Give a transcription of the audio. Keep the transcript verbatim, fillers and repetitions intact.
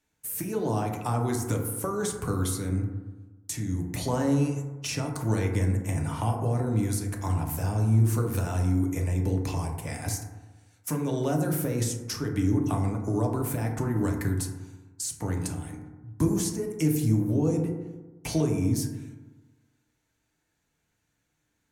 feel like I was the first person to play Chuck Ragan and Hot Water music on a value for value enabled podcast. From the Leatherface tribute on Rubber Factory Records, Springtime. Boost it if you would, please.